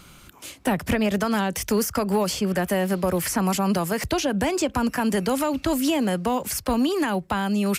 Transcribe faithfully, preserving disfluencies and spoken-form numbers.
Tak, premier Donald Tusk ogłosił datę wyborów samorządowych. To, że będzie pan kandydował, to wiemy, bo wspominał pan już